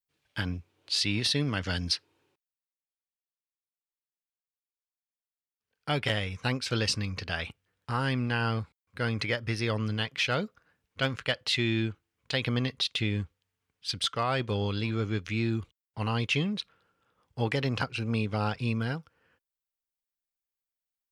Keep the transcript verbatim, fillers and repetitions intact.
And see you soon, my friends. Okay, thanks for listening today. I'm now going to get busy on the next show. Don't forget to take a minute to subscribe or leave a review on iTunes, or get in touch with me via email